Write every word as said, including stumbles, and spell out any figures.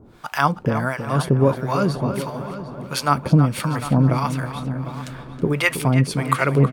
out there, and most of what was helpful was not coming from Reformed authors. But we did find some incredibly